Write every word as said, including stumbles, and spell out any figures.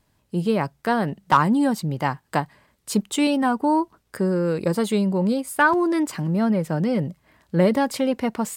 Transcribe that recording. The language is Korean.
이게 약간 나뉘어집니다. 그러니까 집주인하고 그 여자 주인공이 싸우는 장면에서는 레드 칠리 페퍼스